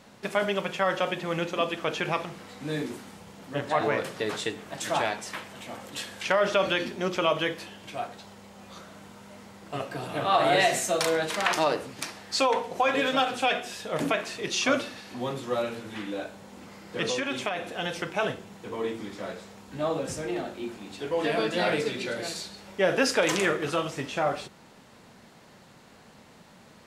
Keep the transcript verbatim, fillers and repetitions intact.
If I bring up a charge up into a neutral object, what should happen? Move. In what way? It should attract. Attract. Charged object, neutral object. Attract. Oh god. Oh yes, so they're attracted. Oh. So why did it not attract? Or in fact, it should. One's relatively less. It should attract equal. And it's repelling. They're both equally charged. No, they're certainly not equally charged. They're both they're equally, they're equally charged. charged. Yeah, this guy here is obviously charged.